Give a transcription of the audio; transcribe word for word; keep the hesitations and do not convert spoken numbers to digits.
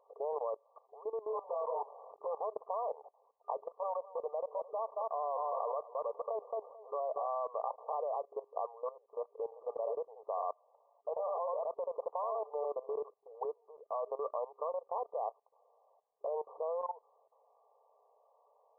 Then what? We didn't do that, uh, well, we'll be fine. I just want to listen to the medical stuff. Oh, I love that. But, um, I thought I just, I'm really just into the medicine stuff. And then I ended up following them with the other Uncommon podcast. And so,